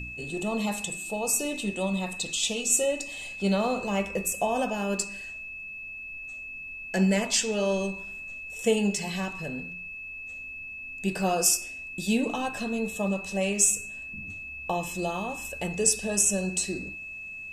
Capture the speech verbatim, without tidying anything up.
You don't have to force it. You don't have to chase it. You know, like it's all about a natural thing to happen, because you are coming from a place of love and this person too.